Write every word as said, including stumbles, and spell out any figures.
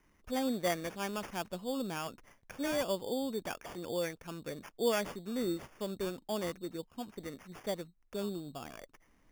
Plain then that I must have the whole amount, clear of all deduction or encumbrance, or I should lose from being honoured with your confidence instead of gaining by it.